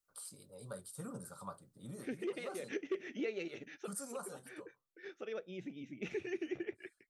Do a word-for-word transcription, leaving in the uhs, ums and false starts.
きついね。今生きてるんですか、カマキリって。いるいるいやいやいやいや、普通にいますよね、きっと。それは言い過ぎ言い過ぎ。